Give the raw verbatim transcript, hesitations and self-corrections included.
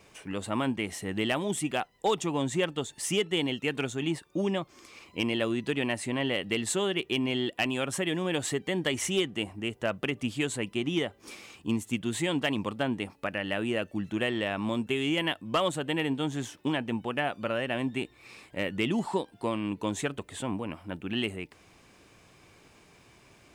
los amantes de la música, ocho conciertos, siete en el Teatro Solís, uno en el Auditorio Nacional del Sodre, en el aniversario número setenta y siete de esta prestigiosa y querida institución tan importante para la vida cultural montevideana. Vamos a tener entonces una temporada verdaderamente eh, de lujo, con conciertos que son, bueno, naturales de